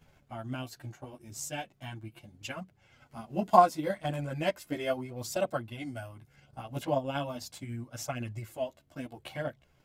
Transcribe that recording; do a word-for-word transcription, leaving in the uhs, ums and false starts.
our mouse control is set and we can jump. Uh, we'll pause here, and in the next video we will set up our game mode, uh, which will allow us to assign a default playable character.